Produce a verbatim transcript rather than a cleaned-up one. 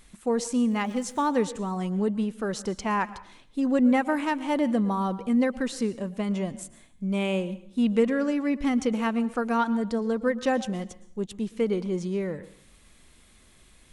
Foreseeing that his father's dwelling would be first attacked, he would never have headed the mob in their pursuit of vengeance. Nay, he bitterly repented having forgotten the deliberate judgment which befitted his year.